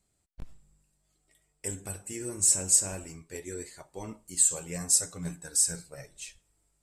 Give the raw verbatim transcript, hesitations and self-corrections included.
El partido ensalza al Imperio de Japón y su alianza con el Tercer Reich.